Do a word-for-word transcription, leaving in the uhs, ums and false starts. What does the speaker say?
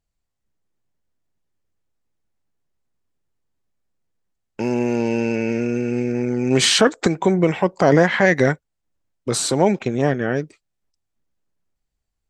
مم، مش شرط نكون بنحط عليها حاجة، بس ممكن يعني عادي.